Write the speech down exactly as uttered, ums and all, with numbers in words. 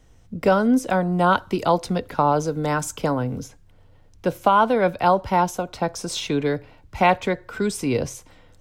Guns are not the ultimate cause of mass killings. The father of El Paso, Texas shooter Patrick Crusius